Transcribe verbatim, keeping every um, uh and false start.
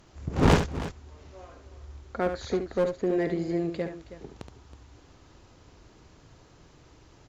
как сшить простынь на резинке